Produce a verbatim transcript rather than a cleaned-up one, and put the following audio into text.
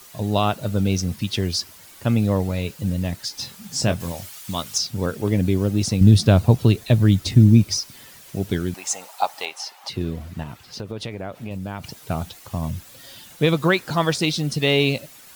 a lot of amazing features coming your way in the next several months. We're, we're going to be releasing new stuff. Hopefully every two weeks, we'll be releasing updates to Mappd. So go check it out. Again, mappd dot com. We have a great conversation today